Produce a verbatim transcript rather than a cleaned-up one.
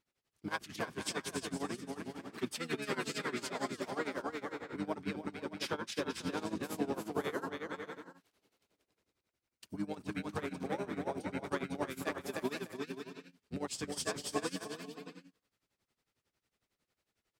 Matthew chapter six this morning, continuing our series on prayer. We want to be, want to be a church that is known for prayer. We want to be praying more. We want to be praying more effectively, more successfully.